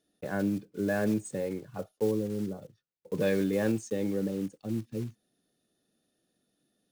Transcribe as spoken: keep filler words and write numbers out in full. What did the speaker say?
and Lianxing have fallen in love, although Lianxing remains unfaithful.